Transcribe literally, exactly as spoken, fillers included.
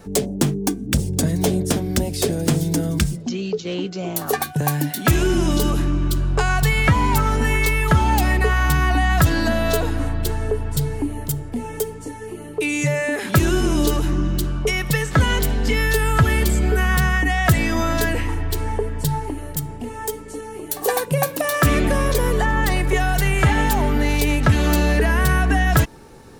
I need to make sure you know, D J Down, that you are the only one I'll ever love. Yeah, you, if it's not you, it's not anyone. Looking back on my life, you're the only good I've ever.